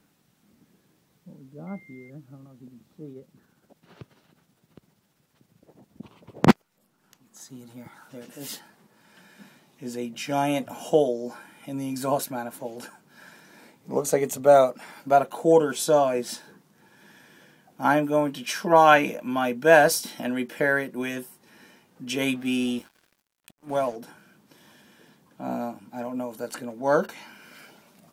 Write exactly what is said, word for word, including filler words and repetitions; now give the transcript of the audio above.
what we got here, I don't know if you can see it. You can see it here. There it is. Is a giant hole in the exhaust manifold. It looks like it's about about a quarter size. I'm going to try my best and repair it with J B Weld. Uh, I don't know if that's going to work.